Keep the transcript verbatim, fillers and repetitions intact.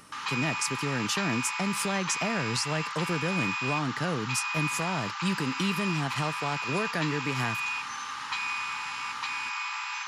connects with your insurance and flags errors like overbilling, wrong codes, and fraud. You can even have HealthLock work on your behalf